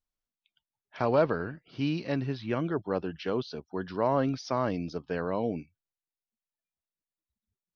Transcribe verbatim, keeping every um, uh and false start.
However, he and his younger brother Joseph were drawing signs of their own.